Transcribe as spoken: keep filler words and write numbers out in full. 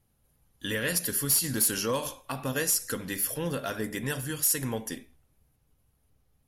Les restes fossiles de ce genre apparaissent comme des frondes avec des nervures segmentées.